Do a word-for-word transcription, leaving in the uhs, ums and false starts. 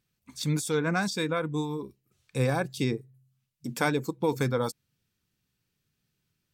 Şimdi söylenen şeyler bu, eğer ki İtalya Futbol Federasyonu